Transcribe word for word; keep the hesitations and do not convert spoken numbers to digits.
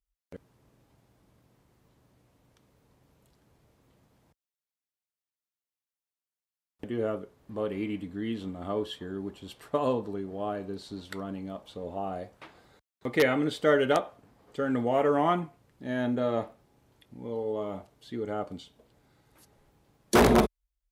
I do have about eighty degrees in the house here, which is probably why this is running up so high. Okay, I'm going to start it up, turn the water on, and uh, we'll uh, see what happens.